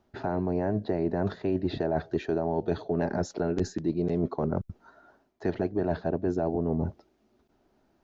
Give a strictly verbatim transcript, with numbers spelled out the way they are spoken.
می‌فرمایند جدیداً خیلی شلخته شدم و به خونه اصلا رسیدگی نمی‌کنم. تفلک بالاخره به زبون اومد.